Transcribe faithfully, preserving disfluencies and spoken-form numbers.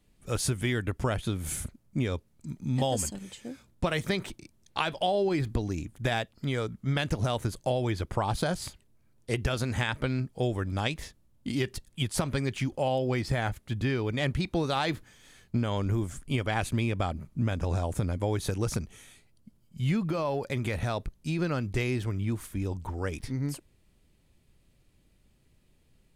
a severe depressive, you know, moment. Episode, but I think I've always believed that, you know, mental health is always a process. It doesn't happen overnight. It's it's something that you always have to do. And and people that I've known who've, you know, asked me about mental health, and I've always said, listen, you go and get help even on days when you feel great. Mm-hmm.